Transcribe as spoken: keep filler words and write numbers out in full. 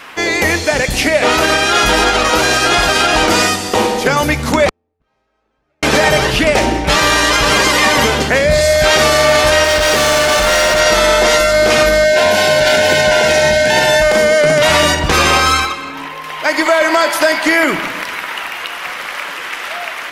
That a kid. Tell me quick. That a kid. Hey. Thank you very much. Thank you.